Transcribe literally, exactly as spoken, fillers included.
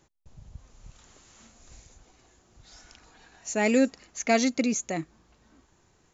салют скажи триста